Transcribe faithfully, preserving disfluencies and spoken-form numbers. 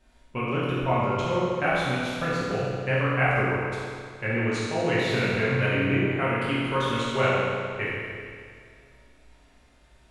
but lived upon the total abstinence principle ever afterwards, and it was always said of him that he knew how to keep Christmas well, if